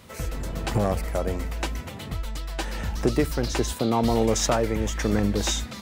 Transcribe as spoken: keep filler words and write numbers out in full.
Glass cutting. The difference is phenomenal, the saving is tremendous.